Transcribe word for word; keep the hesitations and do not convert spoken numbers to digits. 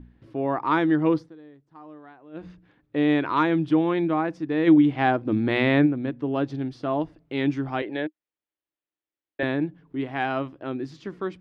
For I am your host today, Tyler Ratliff, and I am joined by today, we have the man, the myth, the legend himself, Andrew Heitinen. And we have, um, is this your first